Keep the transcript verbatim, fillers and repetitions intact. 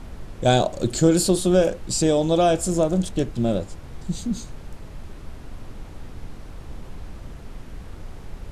Yani köri sosu ve şey onlara aitse zaten tükettim, evet.